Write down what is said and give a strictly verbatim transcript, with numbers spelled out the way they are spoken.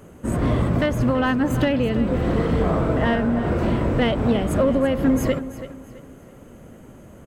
First of all, I'm Australian, um, but yes, all the way from Switzerland.